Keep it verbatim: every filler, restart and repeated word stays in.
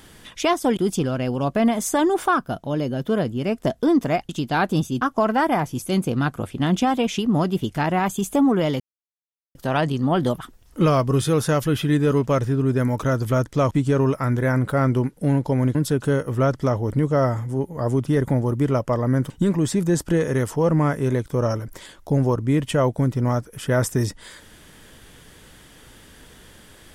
și a instituțiilor europene să nu facă o legătură directă între, citat, acordarea asistenței macrofinanciare și modificarea sistemului electoral din Moldova. La Bruxelles se află și liderul Partidului Democrat Vlad Plahotniuc, speakerul Andrean Candu. Un comunicat că Vlad Plahotniuc a avut ieri convorbiri la Parlamentul, inclusiv despre reforma electorală. Convorbiri ce au continuat și astăzi.